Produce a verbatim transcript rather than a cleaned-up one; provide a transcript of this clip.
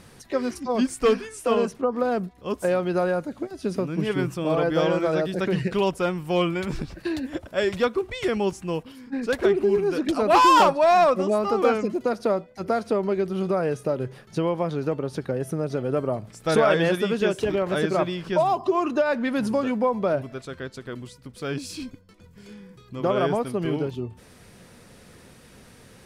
Ciekawy skok. Idź stąd, idź stąd. To jest problem. Ej, on mnie dalej atakuje, czy co? No nie wiem, co on robi, ale on jest jakimś takim klocem wolnym. Ej, ja go biję mocno. Czekaj, kurde. Wow, wow, dostałem. Ta tarcza, ta tarcza mega dużo daje, stary. Trzeba uważać, dobra, czekaj, jestem na drzewie, dobra. Stary, słuchaj, a jestem wyżej od ciebie, a jeżeli ich jest... O kurde, jak mi wydzwonił bombę. Kurde, czekaj, czekaj, muszę tu przejść. Dobra, dobra mocno mi uderzył.